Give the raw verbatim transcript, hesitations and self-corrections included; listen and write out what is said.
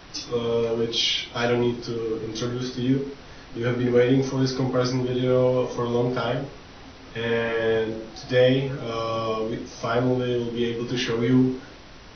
uh, which I don't need to introduce to you. You have been waiting for this comparison video for a long time, and today uh, we finally will be able to show you